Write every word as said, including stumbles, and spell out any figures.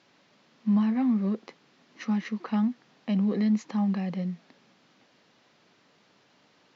Marang Road Choa Chu Kang and Woodlands Town Garden